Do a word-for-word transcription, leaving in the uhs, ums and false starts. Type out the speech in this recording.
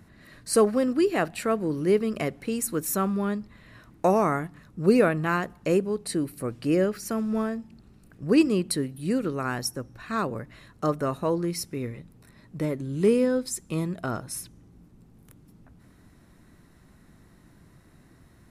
So when we have trouble living at peace with someone, or we are not able to forgive someone, we need to utilize the power of the Holy Spirit that lives in us.